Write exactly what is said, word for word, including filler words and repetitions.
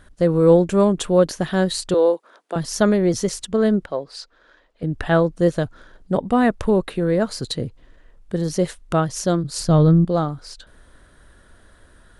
They were all drawn towards the house door by some irresistible impulse, impelled thither not by a poor curiosity, but as if by some solemn blast.